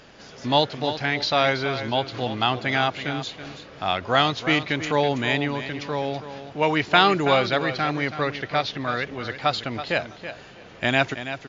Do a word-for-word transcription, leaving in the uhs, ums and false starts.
Multiple tank sizes, multiple mounting options, uh, ground speed control, manual control. What we found was every time we approached a customer, it was a custom kit. And after